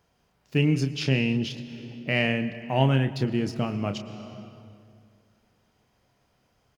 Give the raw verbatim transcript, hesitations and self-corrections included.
things have changed, and online activity has gotten much